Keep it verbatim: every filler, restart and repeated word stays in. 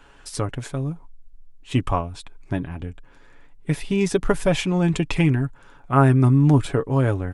"Sort of fellow?" She paused, then added, "If he's a professional entertainer, I'm a motor oiler."